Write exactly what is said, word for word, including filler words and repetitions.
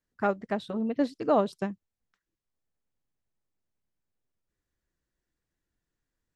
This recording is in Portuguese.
Caldo de cachorro, muita gente gosta.